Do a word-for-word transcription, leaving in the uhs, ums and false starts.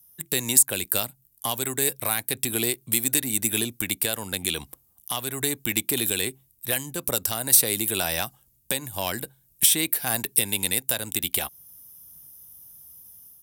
Tennis കളിക്കാർ അവരുടെ റാക്കറ്റുകളെ വിവിധ രീതികളിൽ പിടിക്കാറുണ്ടെങ്കിലും അവരുടെ പിടിക്കലുകളെ രണ്ട് പ്രധാന ശൈലികളായ പെൻഹോൾഡ്, ഷേക്ക് ഹാൻഡ് എന്നിങ്ങനെ തരംതിരിക്കാം.